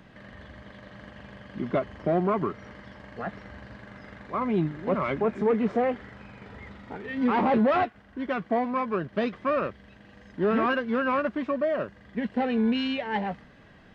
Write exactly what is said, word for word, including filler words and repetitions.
You've got foam rubber. What? Well, I mean, what, know, what's, I, what'd you say? You, I had what? You got foam rubber and fake fur. You're an, art, you're an artificial bear. You're telling me I have